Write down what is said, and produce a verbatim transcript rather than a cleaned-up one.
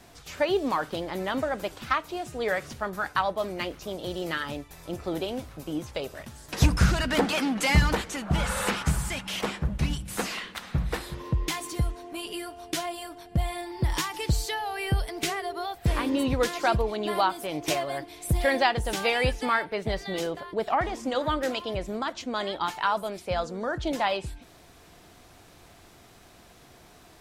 trademarking a number of the catchiest lyrics from her album nineteen eighty-nine, including these favorites. You could have been getting down to this sick beats. Nice to meet you, where you been? I could show you incredible things. I knew you were trouble when you walked in, Taylor. Turns out it's a very smart business move. With artists no longer making as much money off album sales, merchandise